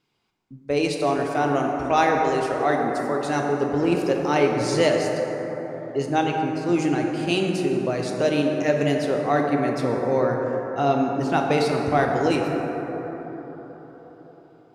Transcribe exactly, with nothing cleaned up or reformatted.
based on or founded on prior beliefs or arguments. For example, the belief that I exist is not a conclusion I came to by studying evidence or arguments, or, or um, it's not based on a prior belief.